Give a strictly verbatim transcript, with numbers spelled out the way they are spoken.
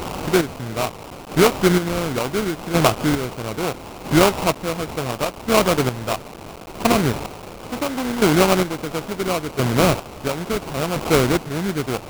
기대됐습니다. 지역 주민은 여질 유치를 막기 위해서라도 지역 화폐 활성화가 필요하다고 됩니다. 하나님, 소상공인이 운영하는 곳에서 세금을 하기 때문에 명절 다양한 사회에 도움이 되고